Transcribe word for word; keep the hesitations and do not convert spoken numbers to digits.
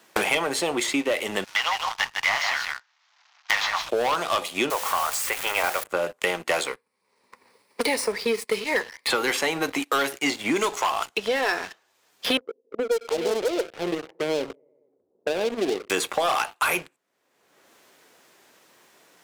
So hammer this in, we see that in the middle of the desert, there's a horn of Unicron sticking out of the damn desert. Yeah, so he's there. So they're saying that the Earth is Unicron. Yeah. He... I don't understand this plot. I